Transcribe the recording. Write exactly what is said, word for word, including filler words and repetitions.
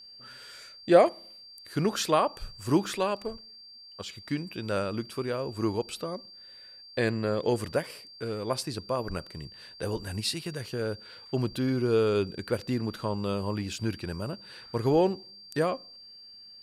Ja, genoeg slaap, vroeg slapen, als je kunt, en dat lukt voor jou, vroeg opstaan. En uh, overdag uh, last eens een powernapje in. Dat wil nou niet zeggen dat je om het uur uh, een kwartier moet gaan, uh, gaan liggen snurken, hè, mannen. Maar gewoon, ja,